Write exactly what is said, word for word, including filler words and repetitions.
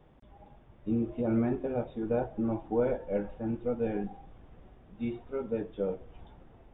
Inicialmente la ciudad no fue el centro del distrito de Jõhvi.